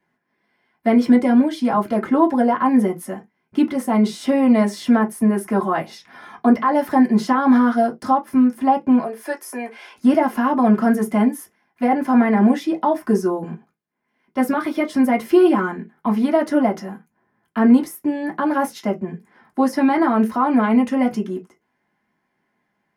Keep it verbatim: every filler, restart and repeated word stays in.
Wenn ich mit der Muschi auf der Klobrille ansetze, gibt es ein schönes, schmatzendes Geräusch. Und alle fremden Schamhaare, Tropfen, Flecken und Pfützen jeder Farbe und Konsistenz werden von meiner Muschi aufgesogen. Das mache ich jetzt schon seit vier Jahren, auf jeder Toilette. Am liebsten an Raststätten, wo es für Männer und Frauen nur eine Toilette gibt.